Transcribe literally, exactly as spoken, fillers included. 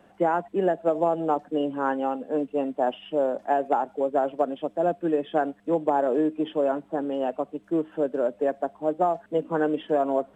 illetve vannak néhányan önkéntes elzárkózásban is a településen. Jobbára ők is olyan személyek, akik külföldről tértek haza, még ha nem is olyan ország